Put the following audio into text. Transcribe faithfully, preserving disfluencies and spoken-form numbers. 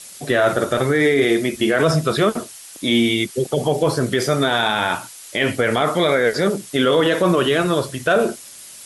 que a tratar de mitigar la situación y poco a poco se empiezan a enfermar por la radiación y luego ya cuando llegan al hospital